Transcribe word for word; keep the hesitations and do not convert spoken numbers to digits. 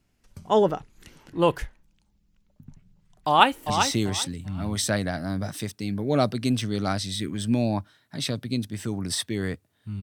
Oliver. Look, I... Th- I seriously, I, I always say that, I'm about fifteen, but what I begin to realise is it was more... Actually, I begin to be filled with the Spirit. Mm.